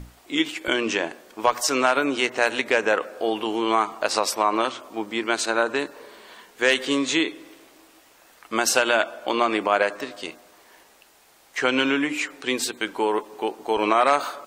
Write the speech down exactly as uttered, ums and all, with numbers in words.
İlk önce vaksinlerin yeterli kadar olduğuna esaslanır. Bu bir meseledir. Ve ikinci mesele ondan ibarettir ki, könüllülük prinsipi korunarak